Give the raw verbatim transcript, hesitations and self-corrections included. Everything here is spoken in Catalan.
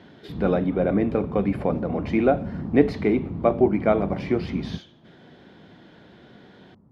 De l'alliberament del codi font de Mozilla, Netscape va publicar la versió sis.